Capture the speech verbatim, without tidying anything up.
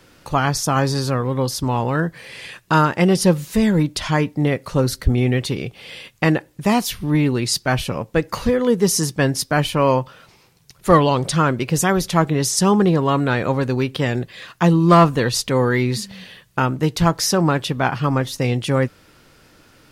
class sizes are a little smaller. Uh, and it's a very tight-knit, close community. And that's really special. But clearly this has been special for a long time, because I was talking to so many alumni over the weekend. I love their stories. Um, they talk so much about how much they enjoy